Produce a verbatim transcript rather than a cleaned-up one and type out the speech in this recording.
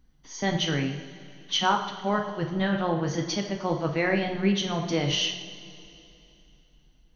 century, chopped pork with knödel was a typical Bavarian regional dish.